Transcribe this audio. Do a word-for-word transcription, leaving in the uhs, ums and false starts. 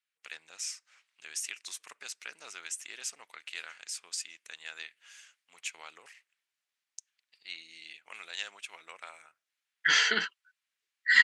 prendas de vestir, tus propias prendas de vestir. Eso no cualquiera, eso sí te añade mucho valor. Y bueno, le añade mucho valor a...